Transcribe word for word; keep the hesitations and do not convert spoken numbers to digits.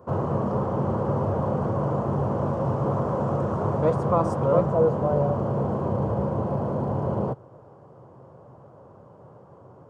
Rechts passt, ne? Rechts alles war, ja.